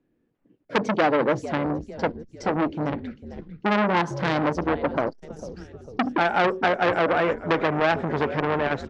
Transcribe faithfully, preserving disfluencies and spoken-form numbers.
put together this time to, to reconnect one last time as a group of hosts. I, I, I, I, I like I'm laughing because I kind of want to ask